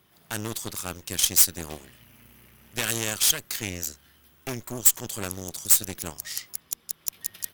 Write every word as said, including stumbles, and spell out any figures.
un autre drame caché se déroule. Derrière chaque crise, une course contre la montre se déclenche.